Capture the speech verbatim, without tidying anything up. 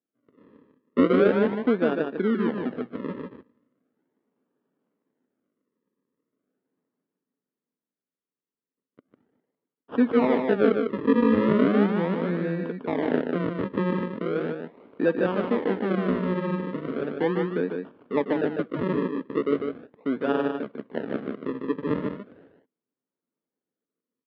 Jugar trivia. La tercera la palabra jugar